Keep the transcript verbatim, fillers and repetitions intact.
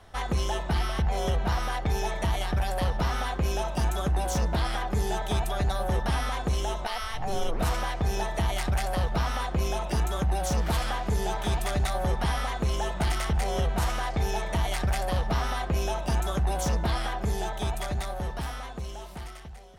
Babadnik, daję prosta babadnik i twój bywszy babadnik i twój nowy babadnik, babadnik, babadnik, daję prosta babadnik i twój bywszy babadnik i twój nowy babadnik, babadnik, babadnik, daję prosta babadnik i twój bywszy babadnik i twój nowy babadnik.